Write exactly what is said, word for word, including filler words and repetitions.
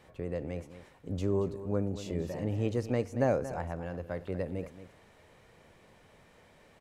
that makes jeweled women's shoes, and he just makes those. I have another factory that makes